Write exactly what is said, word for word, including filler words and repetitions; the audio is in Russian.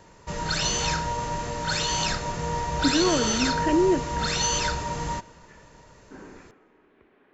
Джой, наконец-то!